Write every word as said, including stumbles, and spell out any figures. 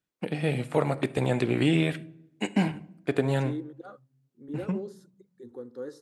eh, forma que tenían de vivir, que Sí, tenían mira mira ujú. vos en cuanto a